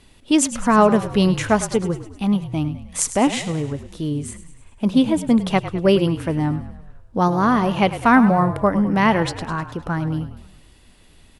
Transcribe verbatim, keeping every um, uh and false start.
He's proud of being trusted with anything, especially with keys, and he has been kept waiting for them, while I had far more important matters to occupy me.